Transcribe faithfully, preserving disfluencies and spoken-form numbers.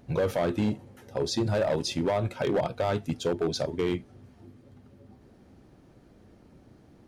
唔該快啲，頭先喺牛池灣啟華街跌咗部手機。